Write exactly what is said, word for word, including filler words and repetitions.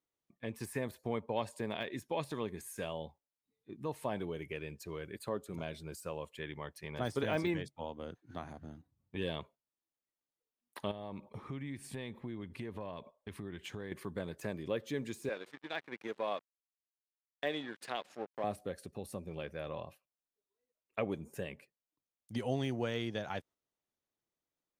and to Sam's point, Boston, is Boston really going to sell? They'll find a way to get into it. It's hard to imagine they sell off J D Martinez. Nice but I mean, baseball, but not happening. Yeah. Um, who do you think we would give up if we were to trade for Benintendi? Like Jim just said, if you're not going to give up any of your top four prospects to pull something like that off, I wouldn't think. The only way that I